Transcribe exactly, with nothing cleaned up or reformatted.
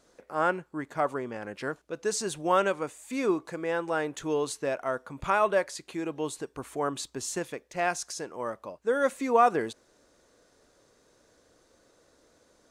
on Recovery Manager, but this is one of a few command line tools that are compiled executables that perform specific tasks in Oracle. There are a few others.